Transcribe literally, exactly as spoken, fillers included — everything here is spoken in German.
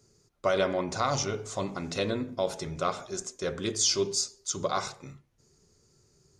Bei der Montage von Antennen auf dem Dach ist der Blitzschutz zu beachten.